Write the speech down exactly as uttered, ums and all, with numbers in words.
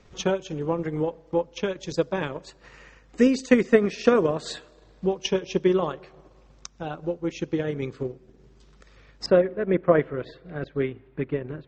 church and you're wondering what, what church is about, these two things show us what church should be like, uh, what we should be aiming for. So let me pray for us as we begin. Let's